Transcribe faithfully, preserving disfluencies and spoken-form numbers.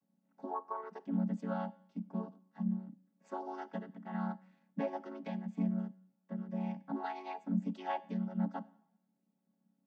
高校の時も私は結構あの総合学科だったから大学みたいな制度だったので、あんまりねその席替えっていうのがなか